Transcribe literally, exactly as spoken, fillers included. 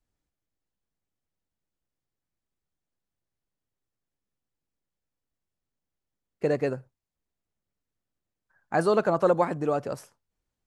كده كده. عايز اقول لك انا طالب واحد دلوقتي اصلا.